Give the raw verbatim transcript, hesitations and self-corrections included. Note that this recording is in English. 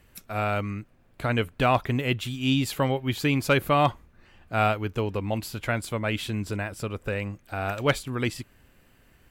um, kind of dark and edgy ease from what we've seen so far, uh, with all the monster transformations and that sort of thing. Uh, Western release